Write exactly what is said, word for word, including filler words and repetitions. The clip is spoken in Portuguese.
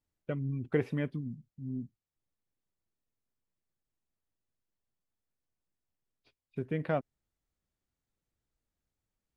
Tem um crescimento. Você tem, cara.